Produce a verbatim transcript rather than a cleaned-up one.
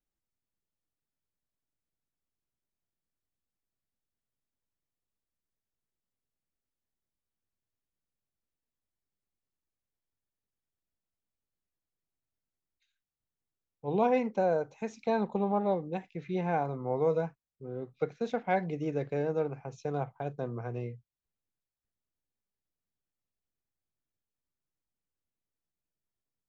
والله انت تحس كده ان كل مرة بنحكي فيها عن الموضوع ده بكتشف حاجات جديدة كده نقدر نحسنها في حياتنا المهنية.